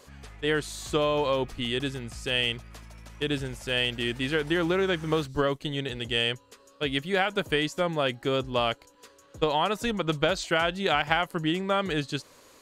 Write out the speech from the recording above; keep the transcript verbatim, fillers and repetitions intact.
They are so O P. It is insane. It is insane, dude. These are they're literally like the most broken unit in the game. Like if you have to face them, like good luck. So honestly, but the best strategy I have for beating them is just